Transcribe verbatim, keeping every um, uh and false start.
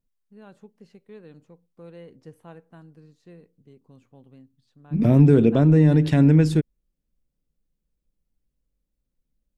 Ya çok teşekkür ederim. Çok böyle cesaretlendirici bir konuşma oldu benim için. Belki Ben de öyle. sen Ben de de yani kendime deneyebilirsin.